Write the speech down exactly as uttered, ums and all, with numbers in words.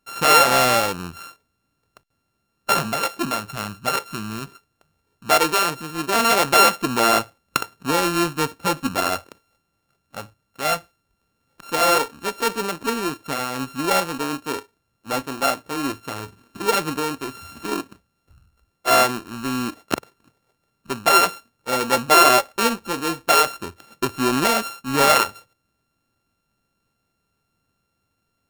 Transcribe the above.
Um, basketball comes back to me. But again, since we don't have a basketball, we'll use this Pokeball. Okay? So, just like in the previous times, you guys are going to, like in that previous time, you guys are going to shoot um, the, the, bas uh, the ball into this basket. If you miss, you're out.